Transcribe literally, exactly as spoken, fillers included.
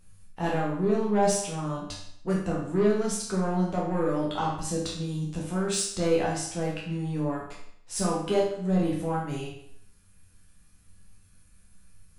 at a real restaurant with the realest girl in the world opposite me the first day I strike New York, so get ready for me.